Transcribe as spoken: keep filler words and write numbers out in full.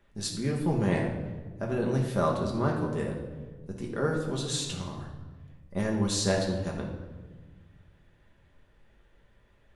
This beautiful man evidently felt, as Michael did, that the earth was a star and was set in heaven.